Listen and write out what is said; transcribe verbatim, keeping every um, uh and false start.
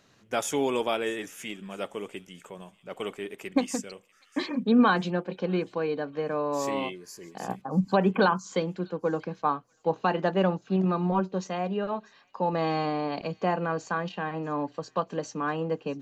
da solo vale il film, da quello che dicono, da quello che, che vissero. Immagino, perché lui poi è davvero Sì, sì, eh, sì. un po' di classe in tutto quello che fa. Può fare davvero un film molto serio come Eternal Sunshine of a Spotless Mind, che